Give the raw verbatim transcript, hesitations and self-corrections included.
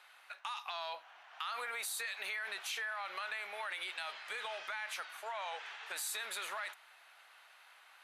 uh-oh, I'm going to be sitting here in the chair on Monday morning eating a big old batch of crow because Simms is right.